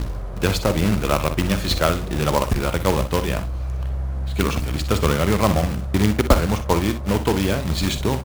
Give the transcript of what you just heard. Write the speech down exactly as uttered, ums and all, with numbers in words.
Ya está bien de la rapiña fiscal y de la voracidad recaudatoria. Es que los socialistas de Olegario Ramón quieren que paguemos por ir una autovía, insisto,